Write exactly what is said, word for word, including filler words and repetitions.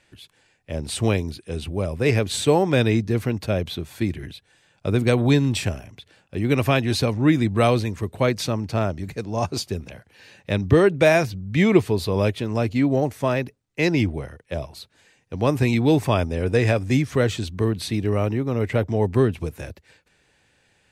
and swings as well. They have so many different types of feeders. Uh, they've got wind chimes. Uh, you're going to find yourself really browsing for quite some time. You get lost in there. And Bird Bath's beautiful selection like you won't find anywhere else. And one thing you will find there, they have the freshest bird seed around. You're going to attract more birds with that.